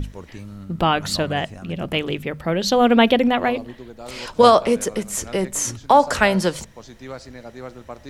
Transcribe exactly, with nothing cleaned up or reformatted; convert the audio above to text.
bugs so that, you know, they leave your produce alone. Am I getting that right? Well, it's it's it's all kinds of